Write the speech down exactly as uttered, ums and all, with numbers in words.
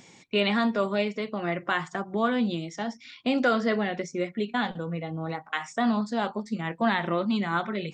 tienes antojo es de comer pastas boloñesas, entonces, bueno, te sigo explicando, mira, no, la pasta no se va a cocinar con arroz ni nada por el